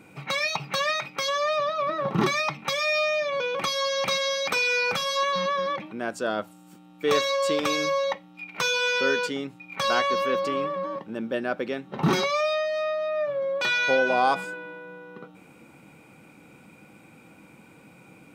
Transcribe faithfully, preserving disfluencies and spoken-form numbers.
And that's a fifteen, thirteen, back to fifteen, and then bend up again. Pull off.